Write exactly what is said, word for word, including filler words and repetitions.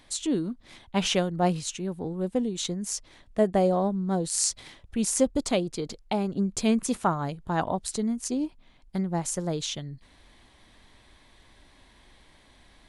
It's true, as shown by history of all revolutions, that they are most precipitated and intensify by obstinacy and vacillation.